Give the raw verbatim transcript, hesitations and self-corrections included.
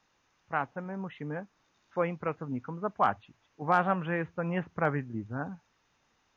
pracę my musimy swoim pracownikom zapłacić. Uważam, że jest to niesprawiedliwe